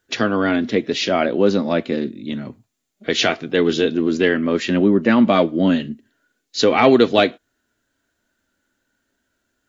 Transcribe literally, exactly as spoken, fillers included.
turn around and take the shot. It wasn't like a, you know, a shot that there was a, that was there in motion, and we were down by one. So I would have liked